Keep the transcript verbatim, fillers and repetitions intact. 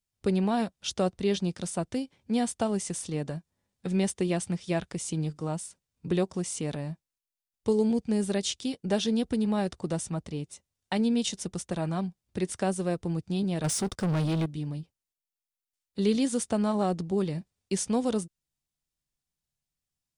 Понимаю, что от прежней красоты не осталось и следа. Вместо ясных ярко-синих глаз – блекло-серые. Полумутные зрачки даже не понимают, куда смотреть. Они мечутся по сторонам, предсказывая помутнение рассудка моей любимой. Лили застонала от боли и снова раз...